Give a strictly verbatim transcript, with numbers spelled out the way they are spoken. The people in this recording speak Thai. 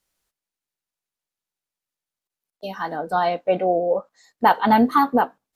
โอเคค่ะ เดี๋ยวจอยไปดูแบบอันนั้นภาคแบบ